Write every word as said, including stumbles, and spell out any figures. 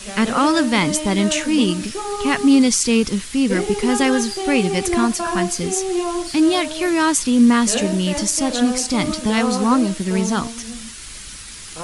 At all events, that intrigue kept me in a state of fever because I was afraid of its consequences, and yet curiosity mastered me to such an extent that I was longing for the result.